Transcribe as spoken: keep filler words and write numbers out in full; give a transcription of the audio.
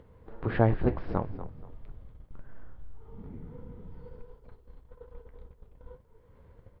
puxar reflexão.